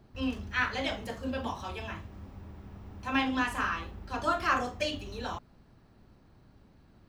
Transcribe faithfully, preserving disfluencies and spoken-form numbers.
อืมอ่ะแล้วเดี๋ยวมึงจะขึ้นไปบอกเขายังไงทำไมมึงมาสายขอโทษค่ะรถติดอย่างนี้หรอ